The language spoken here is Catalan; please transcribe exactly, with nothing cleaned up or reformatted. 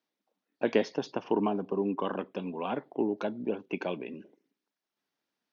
Aquesta està formada per un cos rectangular col·locat verticalment.